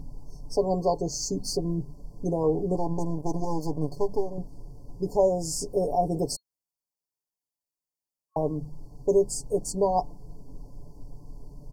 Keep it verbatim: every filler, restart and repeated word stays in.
Sometimes I'll just shoot some, you know, little mini videos of me cooking, because it, I think it's, um, but it's, it's not,